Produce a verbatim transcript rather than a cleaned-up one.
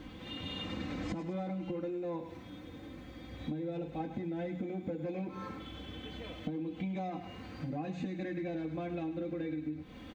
సభవరం కూడలిలో మరి వాళ్ళ పార్టీ నాయకులు పెద్దలు మరి ముఖ్యంగా రాజశేఖర రెడ్డి గారి అభిమానులు అందరూ కూడా ఇక్కడికి